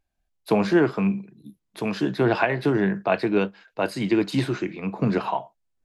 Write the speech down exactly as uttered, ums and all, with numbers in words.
总是很总是就是还是就是把这个把自己这个激素水平控制好。